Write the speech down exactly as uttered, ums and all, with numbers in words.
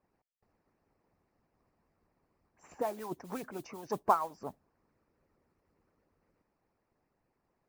салют выключи уже паузу